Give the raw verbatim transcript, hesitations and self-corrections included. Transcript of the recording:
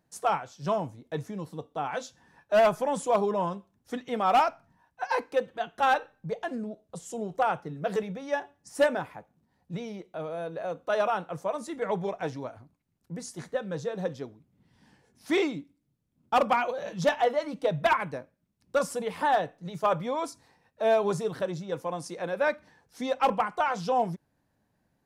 ستة عشر جانفي ألفين وثلاثة عشر فرانسوا هولاند في الإمارات أكد قال بأن السلطات المغربية سمحت للطيران الفرنسي بعبور أجوائها باستخدام مجالها الجوي. في أربعة جاء ذلك بعد تصريحات لفابيوس وزير الخارجية الفرنسي آنذاك في أربعة عشر جانفي